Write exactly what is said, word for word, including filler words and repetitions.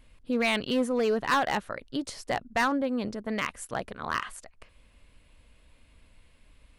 He ran easily without effort, each step bounding into the next like an elastic.